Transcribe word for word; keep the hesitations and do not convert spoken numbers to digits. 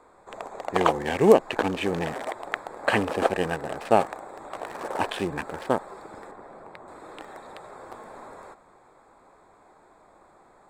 ようやるわって感じよね。蚊に刺されながらさ、暑い中さ。